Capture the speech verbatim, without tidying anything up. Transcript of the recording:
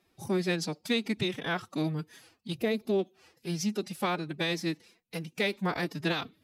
Gewoon zijn dus al twee keer tegen aangekomen. Je kijkt op en je ziet dat die vader erbij zit en die kijkt maar uit het raam.